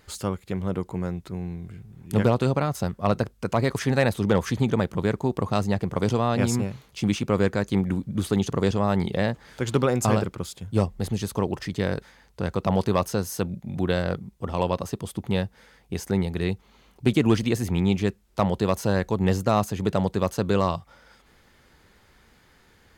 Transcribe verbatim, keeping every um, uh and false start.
dostal k těmhle dokumentům. Jak... No byla to jeho práce, ale tak, tak jako všechny tajné služby, no všichni, kdo mají prověrku, prochází nějakým prověřováním. Jasně. Čím vyšší prověrka, tím důslednější to prověřování je. Takže to byl insider ale, prostě. Jo, myslím, že skoro určitě to jako ta motivace se bude odhalovat asi postupně, jestli někdy. Byť je důležité asi zmínit, že ta motivace, jako nezdá se, že by ta motivace byla